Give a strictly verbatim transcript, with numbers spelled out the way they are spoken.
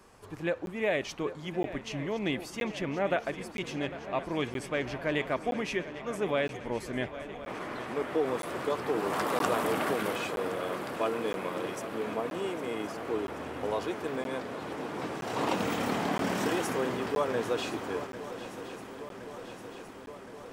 Госпиталя уверяет, что его подчиненные всем, чем надо, обеспечены, а просьбы своих же коллег о помощи называют вбросами. Мы полностью готовы к оказанию помощи больным и с пневмониями, и с ковид-положительными. Средства индивидуальной защиты.